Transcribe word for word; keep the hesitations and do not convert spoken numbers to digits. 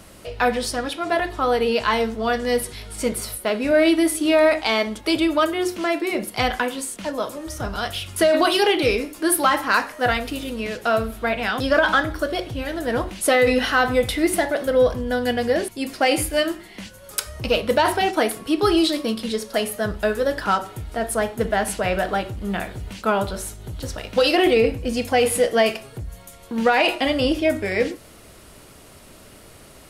are just so much more better quality. I've worn this since February this year and they do wonders for my boobs and I just, I love them so much. So what you gotta do, this life hack that I'm teaching you of right now, you gotta unclip it here in the middle. So you have your two separate little nunga nungas. You place them, okay, the best way to place them, people usually think you just place them over the cup. That's like the best way, but like, no, girl, just, just wait. What you gotta do is you place it like right underneath your boob.